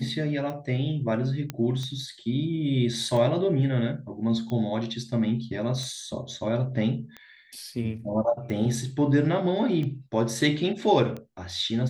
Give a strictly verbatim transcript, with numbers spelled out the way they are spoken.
e ela tem vários recursos que só ela domina, né? Algumas commodities também que ela só, só ela tem. Sim. Então ela tem esse poder na mão aí. Pode ser quem for. A China